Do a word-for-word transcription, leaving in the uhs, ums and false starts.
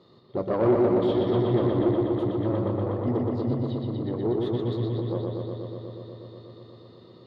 La parole est à monsieur Jean-Pierre Riou, pour soutenir l'amendement identique numéro cent soixante-quatorze.